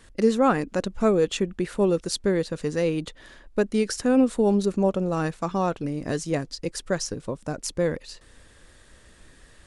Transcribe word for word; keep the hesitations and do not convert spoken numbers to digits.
It is right that a poet should be full of the spirit of his age, but the external forms of modern life are hardly, as yet, expressive of that spirit.